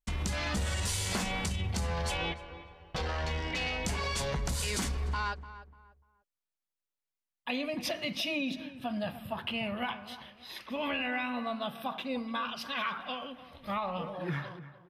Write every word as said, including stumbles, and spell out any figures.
I even took the cheese from the fucking rats scrubbing around on the fucking mats.